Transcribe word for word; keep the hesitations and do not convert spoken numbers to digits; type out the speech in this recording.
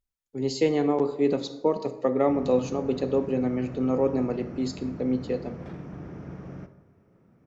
Внесение новых видов спорта в программу должно быть одобрено Международным олимпийским комитетом.